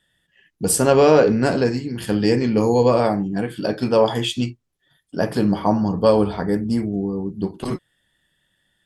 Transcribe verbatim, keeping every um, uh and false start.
بس انا بقى النقلة دي مخلياني اللي هو بقى يعني عارف الاكل ده وحشني، الاكل المحمر بقى والحاجات دي، و- والدكتور